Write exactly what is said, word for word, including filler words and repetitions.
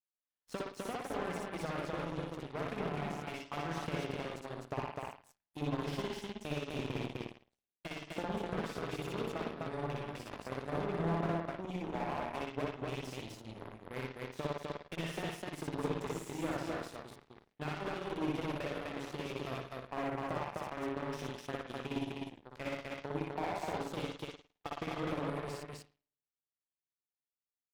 So, self-awareness is our ability to recognize and understand one's thoughts, emotions, and behavior. And for me personally, it's really about knowing yourself, right? Knowing more about who you are and what makes you, right? right? So, so, in a sense, it's a way to see ourselves. Not only do we get a better understanding of, of our thoughts, our emotions, our behavior, okay? But we also get a bigger awareness